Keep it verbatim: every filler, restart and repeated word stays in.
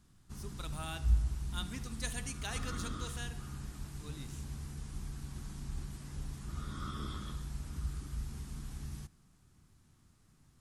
सुप्रभात, आम्ही तुमच्यासाठी काय करू शकतो सर? पोलीस.